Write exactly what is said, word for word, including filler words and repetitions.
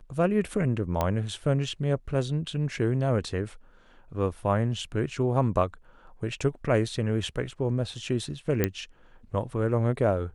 A valued friend of mine has furnished me a pleasant and true narrative of a fine spiritual humbug which took place in a respectable Massachusetts village not very long ago.